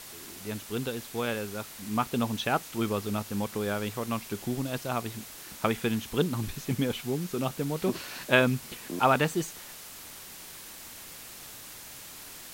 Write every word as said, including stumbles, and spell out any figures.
deren Sprinter ist vorher, der sagt, macht er noch einen Scherz drüber, so nach dem Motto, ja, wenn ich heute noch ein Stück Kuchen esse, habe ich, hab ich für den Sprint noch ein bisschen mehr Schwung, so nach dem Motto. Ähm, aber das ist,